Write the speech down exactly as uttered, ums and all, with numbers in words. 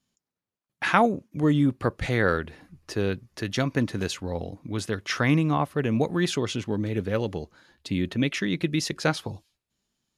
how were you prepared to to jump into this role? Was there training offered, and what resources were made available to you to make sure you could be successful?